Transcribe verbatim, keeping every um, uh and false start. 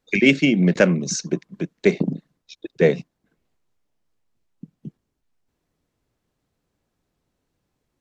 خليفي متمس بالته مش بالدال.